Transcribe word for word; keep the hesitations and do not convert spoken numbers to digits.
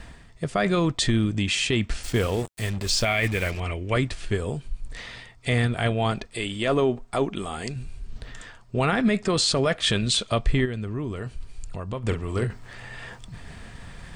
If I go to the shape fill and decide that I want a white fill and I want a yellow outline, when I make those selections up here in the ruler or above the ruler,